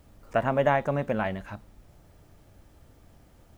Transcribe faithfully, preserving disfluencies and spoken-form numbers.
แต่ถ้าไม่ได้ก็ไม่เป็นไรนะครับ